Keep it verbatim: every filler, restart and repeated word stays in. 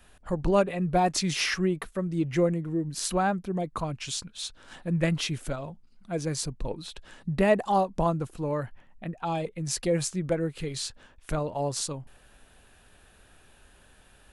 Her blood and Batsy's shriek from the adjoining room swam through my consciousness, and then she fell, as I supposed, dead upon the floor, and I, in scarcely better case, fell also.